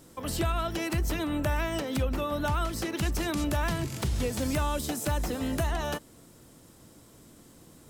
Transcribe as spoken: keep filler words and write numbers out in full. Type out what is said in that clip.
Şagiretimde, yoldalar şirketimde, gezim yaşı satımda.